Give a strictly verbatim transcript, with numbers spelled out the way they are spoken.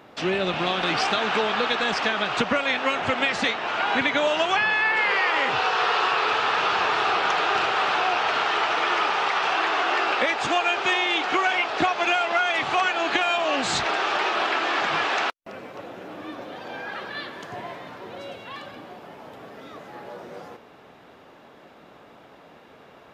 Three of them, Riley, still going. Look at this, Kevin. It's a brilliant run from Messi. Will he go all the way? It's one of the great Copa del Rey final goals.